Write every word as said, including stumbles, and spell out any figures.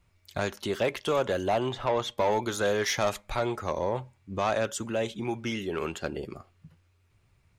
Als Direktor der Landhaus-Baugesellschaft Pankow war er zugleich Immobilienunternehmer.